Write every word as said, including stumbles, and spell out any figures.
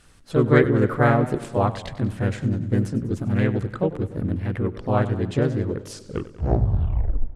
So great were the crowds that flocked to confession that Vincent was unable to cope with them and had to apply to the Jesuits.